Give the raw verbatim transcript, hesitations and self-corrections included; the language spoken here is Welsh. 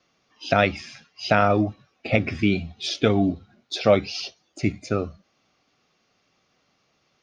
Llaeth, llaw, cegddu, stow, troell, teitl.